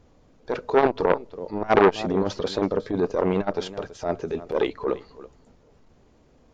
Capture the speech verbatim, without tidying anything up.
Per contro, Mario si dimostra sempre più determinato e sprezzante del pericolo.